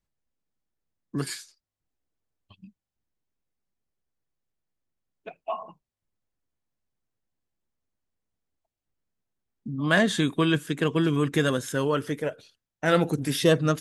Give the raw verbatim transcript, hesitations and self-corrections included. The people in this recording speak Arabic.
ماشي، كل الفكرة كله بيقول كده، بس هو الفكرة انا ما كنتش شايف